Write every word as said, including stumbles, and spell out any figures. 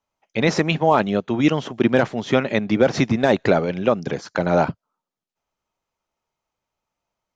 En ese mismo año tuvieron su primera función en Diversity Nightclub en Londres, Canadá.